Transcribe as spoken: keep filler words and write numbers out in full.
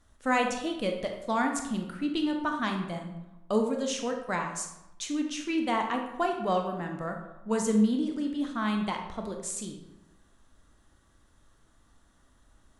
For I take it that Florence came creeping up behind them, over the short grass, to a tree that I quite well remember was immediately behind that public seat.